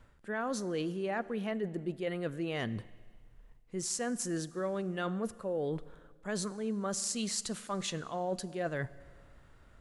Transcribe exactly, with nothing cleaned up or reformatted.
Drowsily, he apprehended the beginning of the end. His senses, growing numb with cold, presently must cease to function altogether.